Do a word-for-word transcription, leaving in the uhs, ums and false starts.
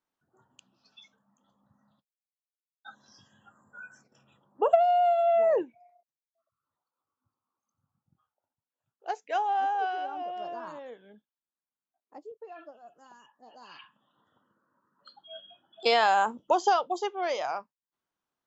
Woohoo! Let's go! How do you put your arms up like that? Like that? Yeah. What's up? What's over here?